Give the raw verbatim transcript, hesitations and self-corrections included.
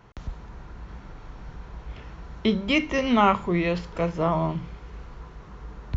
иди ты нахуй я сказала